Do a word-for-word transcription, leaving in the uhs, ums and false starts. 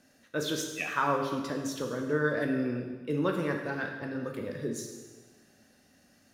That's just Yeah. how he tends to render, and in looking at that, and then looking at his